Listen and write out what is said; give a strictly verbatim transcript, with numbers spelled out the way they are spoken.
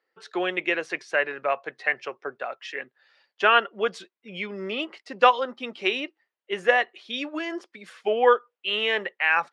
It's going to get us excited about potential production. John, what's unique to Dalton Kincaid is that he wins before and after